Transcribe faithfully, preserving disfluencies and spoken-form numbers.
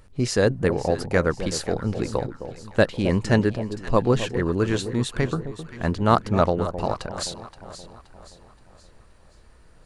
He said they were altogether peaceful and legal, that he intended to publish a religious newspaper and not to meddle with politics.